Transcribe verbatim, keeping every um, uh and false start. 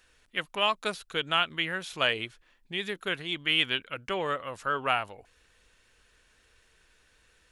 If Glaucus could not be her slave, neither could he be the adorer of her rival.